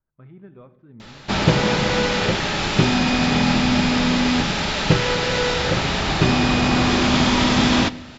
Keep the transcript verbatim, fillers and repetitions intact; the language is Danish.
Og hele loftet i